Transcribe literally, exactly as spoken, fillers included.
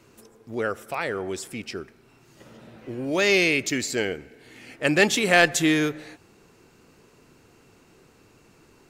where fire was featured. Way too soon. And then she had to